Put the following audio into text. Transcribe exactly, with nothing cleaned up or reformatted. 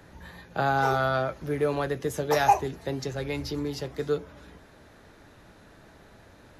व्हिडिओमध्ये ते सगळे असतील, त्यांच्या सगळ्यांची मी शक्यतो